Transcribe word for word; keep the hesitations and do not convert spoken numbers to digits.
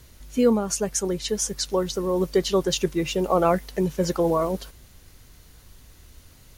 Theomas Lexaletius explores the role of digital distribution on art in the physical world.